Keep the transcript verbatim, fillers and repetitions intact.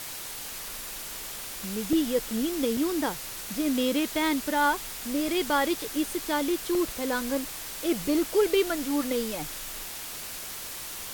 मिगी यकीन नेईं होंदा जे मेरे भैन भ्रा मेरे बारे च इस चाल्ली झूठ फैलाङन। एह् बिल्कुल बी मंजूर नेईं ऐ।